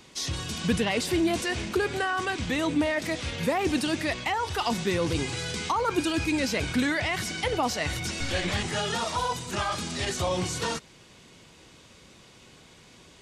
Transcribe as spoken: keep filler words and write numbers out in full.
Bedrijfsvignetten, clubnamen, beeldmerken. Wij bedrukken elke afbeelding. Alle bedrukkingen zijn kleurecht en wasecht. Geen enkele opdracht is ons te